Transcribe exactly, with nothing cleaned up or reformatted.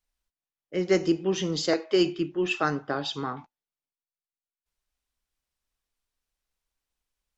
És de tipus insecte i tipus fantasma.